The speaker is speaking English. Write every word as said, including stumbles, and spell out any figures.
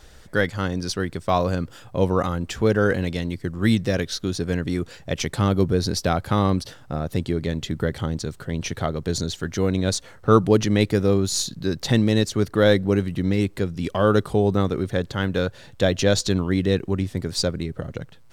Greg Hines is where you can follow him over on Twitter. And again, you could read that exclusive interview at chicago business dot com. Uh, thank you again to Greg Hines of Crain Chicago Business for joining us. Herb, what'd you make of those the ten minutes with Greg? What did you make of the article now that we've had time to digest and read it? What do you think of the seventy-eight Project?